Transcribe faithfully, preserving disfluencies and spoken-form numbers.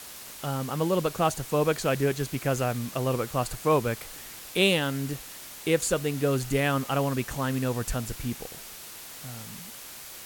Um, I'm a little bit claustrophobic, so I do it just because I'm a little bit claustrophobic. And if something goes down, I don't want to be climbing over tons of people. Um,